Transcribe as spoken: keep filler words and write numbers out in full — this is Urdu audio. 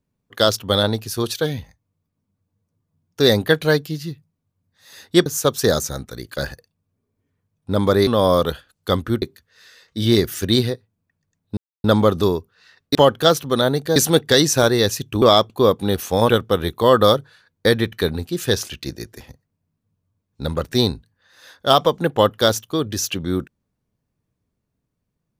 پوڈکاسٹ بنانے کی سوچ رہے ہیں تو اینکر ٹرائی کیجیے. یہ سب سے آسان طریقہ ہے. نمبر ایک اور کمپیوٹر یہ فری ہے. نمبر دو پوڈ کاسٹ بنانے کا اس میں کئی سارے ایسے ٹول آپ کو اپنے فون پر ریکارڈ اور ایڈٹ کرنے کی فیسلٹی دیتے ہیں. نمبر تین آپ اپنے پوڈ کاسٹ کو ڈسٹریبیوٹ